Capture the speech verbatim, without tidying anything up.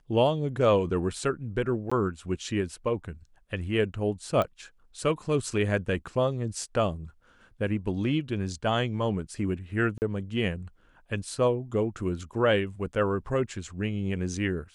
Long ago there were certain bitter words which she had spoken, and he had told such, so closely had they clung and stung, that he believed in his dying moments he would hear them again, and so go to his grave with their reproaches ringing in his ears.